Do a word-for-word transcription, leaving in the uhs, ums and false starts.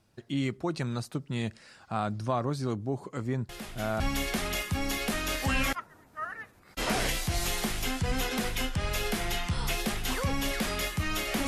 І потім наступні а, два розділи Бог, він... А...